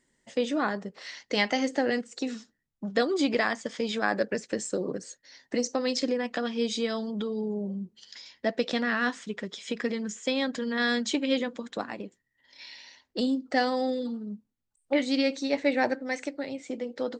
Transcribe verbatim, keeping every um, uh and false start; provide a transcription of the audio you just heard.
Feijoada. Tem até restaurantes que dão de graça feijoada para as pessoas, principalmente ali naquela região do da Pequena África, que fica ali no centro, na antiga região portuária. Então, eu diria que a feijoada, por mais que é conhecida em todo